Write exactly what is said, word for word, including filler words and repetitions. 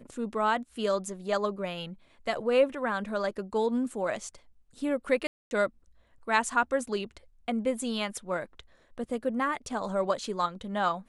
through broad fields of yellow grain that waved around her like a golden forest. Here crickets chirped, grasshoppers leaped, and busy ants worked, but they could not tell her what she longed to know.